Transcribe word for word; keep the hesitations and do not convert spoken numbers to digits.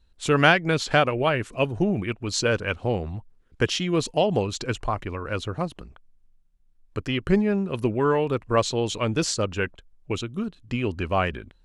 Sir Magnus had a wife of whom it was said at home that she was almost as popular as her husband. But the opinion of the world at Brussels on this subject was a good deal divided.